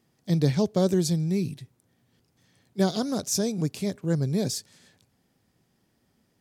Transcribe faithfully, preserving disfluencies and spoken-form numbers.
and to help others in need. Now, I'm not saying we can't reminisce.